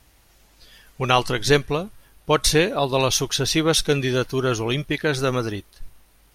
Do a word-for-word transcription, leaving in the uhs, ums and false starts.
Un altre exemple pot ser el de les successives candidatures olímpiques de Madrid.